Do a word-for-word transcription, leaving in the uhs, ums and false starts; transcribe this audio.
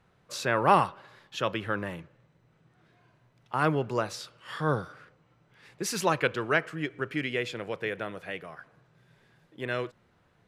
Sarah shall be her name. I will bless her. This is like a direct re- repudiation of what they had done with Hagar. You know,